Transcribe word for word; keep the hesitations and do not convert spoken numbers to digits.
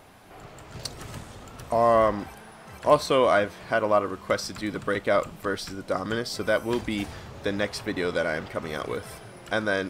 Um, also, I've had a lot of requests to do the Breakout versus the Dominus, so that will be the next video that I am coming out with. And then